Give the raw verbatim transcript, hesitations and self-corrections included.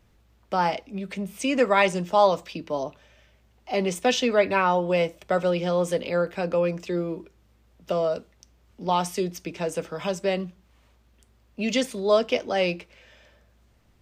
but you can see the rise and fall of people. And especially right now with Beverly Hills and Erica going through the lawsuits because of her husband, you just look at like